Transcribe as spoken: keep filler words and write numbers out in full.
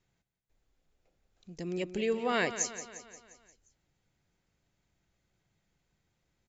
Да мне плевать.